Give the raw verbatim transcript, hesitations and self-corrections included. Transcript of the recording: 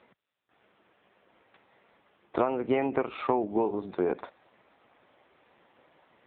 Трансгендер шоу «Голос дуэт».